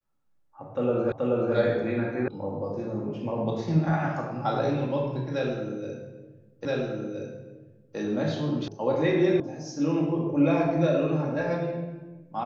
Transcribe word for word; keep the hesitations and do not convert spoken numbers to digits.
حط لك زي حط لك زي ايوه، فيترينه كده. مربطين مش مربطين يعني، حط معلقين البط كده ال- كده ال- المشوي. مش هو تلاقيه بيلمع، تحس لونه كل- كلها كده لونها ذهبي.